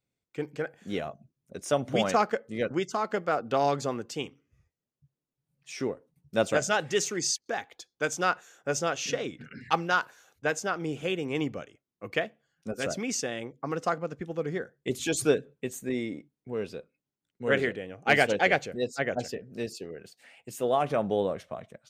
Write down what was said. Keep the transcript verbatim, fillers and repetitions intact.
Can can I, yeah. At some point, we talk you got, we talk about dogs on the team. Sure, that's right. That's not disrespect. That's not that's not shade. I'm not. That's not me hating anybody. Okay, that's, that's right. me saying I'm going to talk about the people that are here. It's just that it's the where is it? Where right is here, it? Daniel. It's I got right you. I got you. It's, I got you. I see. Let's see where it is. It's the Lockdown Bulldogs podcast.